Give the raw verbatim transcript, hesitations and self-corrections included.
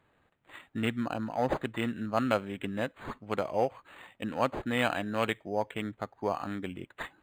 Neben einem ausgedehnten Wanderwegenetz wurde auch in Ortsnähe ein Nordic-Walking-Parcours angelegt.